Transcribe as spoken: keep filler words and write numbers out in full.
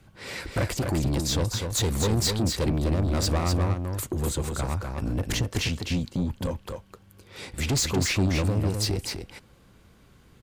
Praktikují něco, co je vojenským termínem nazváno v uvozovkách nepřetržitý útok. Vždy zkoušejí nové věci.